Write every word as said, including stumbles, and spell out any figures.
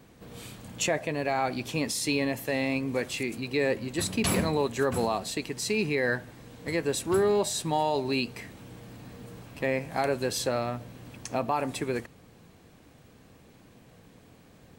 checking it out. You can't see anything, but you, you get you just keep getting a little dribble out. So you can see here, I get this real small leak, okay, out of this uh, uh, bottom tube of the